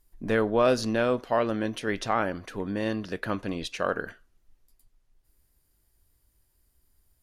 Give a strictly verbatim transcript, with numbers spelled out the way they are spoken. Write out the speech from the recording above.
There was no parliamentary time to amend the company's charter.